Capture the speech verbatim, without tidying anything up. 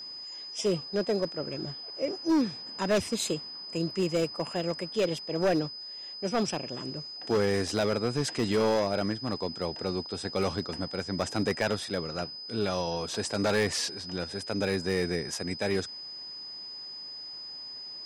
Sí, no tengo problema. Eh, a veces sí, te impide coger lo que quieres, pero bueno, nos vamos arreglando. Pues la verdad es que yo ahora mismo no compro productos ecológicos, me parecen bastante caros y la verdad los estándares, los estándares de, de sanitarios